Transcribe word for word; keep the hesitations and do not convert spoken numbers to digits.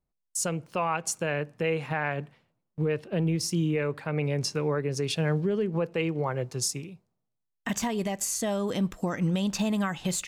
some thoughts that they had with a new C E O coming into the organization and really what they wanted to see. I tell you, that's so important. Maintaining our history